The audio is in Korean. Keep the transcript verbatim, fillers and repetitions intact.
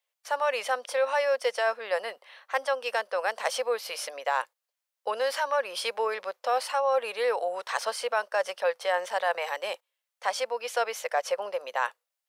삼월 이삼칠 화요제자 훈련은 한정기간 동안 다시 볼 수 있습니다. 오는 삼월 이십오일부터 사월 일일 오후 다섯 시 반까지 결제한 사람에 한해 다시 보기 서비스가 제공됩니다.